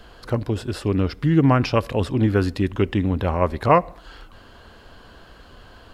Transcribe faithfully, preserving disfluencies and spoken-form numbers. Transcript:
Campus ist so eine Spielgemeinschaft aus Universität Göttingen und der H W K.